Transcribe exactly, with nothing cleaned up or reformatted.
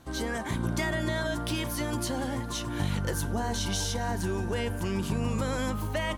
Your dad never keeps in touch. That's why she shies away from human affection.